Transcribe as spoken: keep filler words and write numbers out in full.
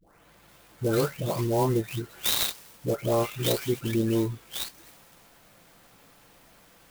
Those are among the groups that are likely to be moved.